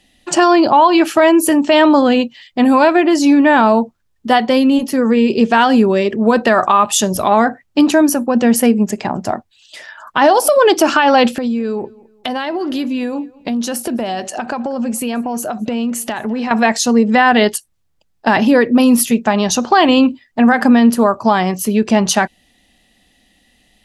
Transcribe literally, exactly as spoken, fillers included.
telling all your friends and family and whoever it is you know that they need to reevaluate what their options are in terms of what their savings accounts are. I also wanted to highlight for you, and I will give you in just a bit, a couple of examples of banks that we have actually vetted uh, here at Main Street Financial Planning and recommend to our clients so you can check.